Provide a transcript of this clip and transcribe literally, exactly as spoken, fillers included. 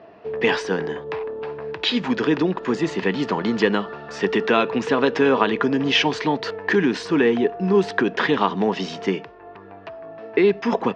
Personne. Qui voudrait donc poser ses valises dans l'Indiana? Cet état conservateur à l'économie chancelante que le soleil n'ose que très rarement visiter. Et pourquoi